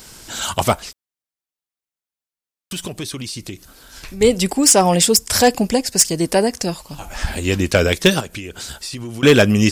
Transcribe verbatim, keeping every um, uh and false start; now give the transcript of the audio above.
Enfin, tout ce qu'on peut solliciter. Mais du coup, ça rend les choses très complexes parce qu'il y a des tas d'acteurs, quoi. Il y a des tas d'acteurs, et puis, si vous voulez, l'administration